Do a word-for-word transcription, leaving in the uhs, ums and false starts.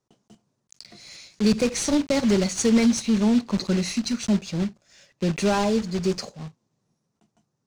Les Texans perdent la semaine suivante contre le futur champion, le Drive de Détroit.